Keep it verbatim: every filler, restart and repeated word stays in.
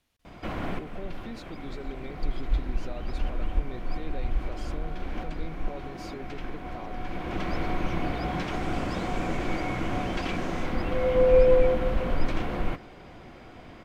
O confisco dos elementos utilizados para cometer a infração também podem ser decretados.